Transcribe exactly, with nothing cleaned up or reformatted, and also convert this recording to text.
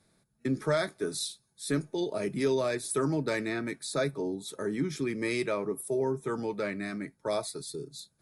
In practice, simple idealized thermodynamic cycles are usually made out of four thermodynamic processes.